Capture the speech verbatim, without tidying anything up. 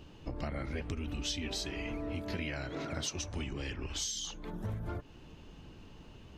para reproducirse y criar a sus polluelos.